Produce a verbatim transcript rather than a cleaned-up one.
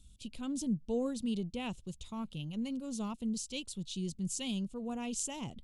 She comes and bores me to death with talking and then goes off and mistakes what she has been saying for what I said.